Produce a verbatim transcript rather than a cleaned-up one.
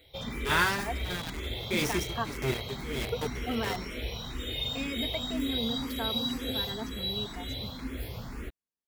Ah, okey, sí, sí, Ajá. sí, Vale. Eh, de pequeña a mí me gustaba mucho jugar a las muñecas.